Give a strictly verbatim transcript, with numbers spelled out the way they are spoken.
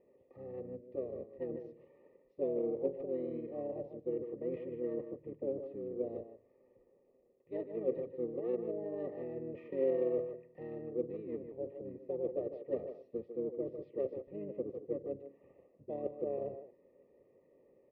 and uh, temps. So hopefully uh, have some good information here for people to uh, get, you know, just to learn more and share and relieve, hopefully, some of that stress. There's still, of course, the stress of paying for this equipment, but uh,